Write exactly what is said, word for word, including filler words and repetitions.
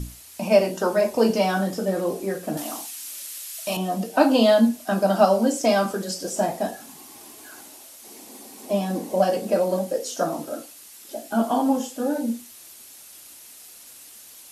headed directly down into their little ear canal. And again, I'm going to hold this down for just a second and let it get a little bit stronger. I'm almost through.